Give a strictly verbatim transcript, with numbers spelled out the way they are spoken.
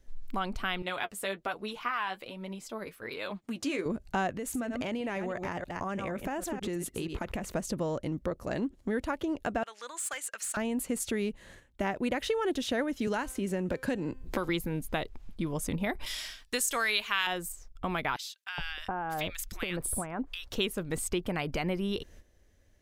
long time, no episode, but we have a mini story for you. We do. Uh, this month, Annie and I were at On Air Fest, which is a podcast festival in Brooklyn. We were talking about a little slice of science history that we'd actually wanted to share with you last season, but couldn't. For reasons that you will soon hear. This story has, oh my gosh, uh, uh, famous plants, famous plants, a case of mistaken identity,